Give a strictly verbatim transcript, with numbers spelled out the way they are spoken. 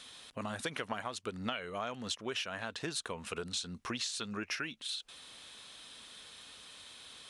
When I think of my husband now, I almost wish I had his confidence in priests and retreats.